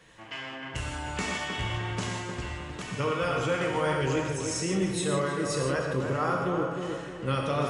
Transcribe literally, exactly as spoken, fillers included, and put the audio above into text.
Dobar dan, želim moje ime Žikica Simić, ovo je emisija Leto u gradu na